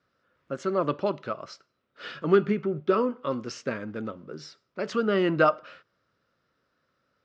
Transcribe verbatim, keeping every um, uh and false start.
That's another podcast. And when people don't understand the numbers, that's when they end up